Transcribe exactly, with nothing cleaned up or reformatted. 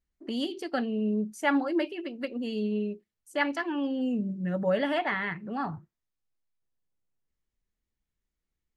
Tí, chứ còn xem mỗi mấy cái vịnh vịnh thì xem chắc nửa buổi là hết à, đúng không?